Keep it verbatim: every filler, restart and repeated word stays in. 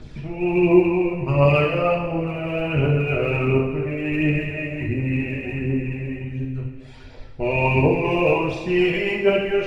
Oh, sing at your